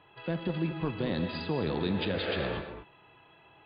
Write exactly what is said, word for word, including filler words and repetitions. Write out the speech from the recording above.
Effectively prevent soil ingestion.